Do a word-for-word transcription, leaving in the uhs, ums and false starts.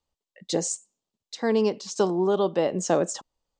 just turning it just a little bit. And so it's